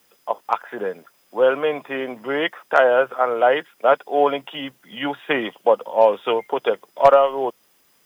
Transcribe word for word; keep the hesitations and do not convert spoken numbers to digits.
of accidents. Well-maintained brakes, tires and lights not only keep you safe but also protect other road